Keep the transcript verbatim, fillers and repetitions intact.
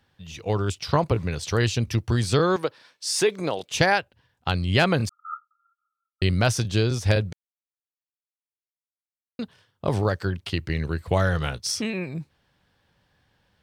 orders Trump administration to preserve Signal chat on Yemen. The messages had been of record-keeping requirements. Hmm.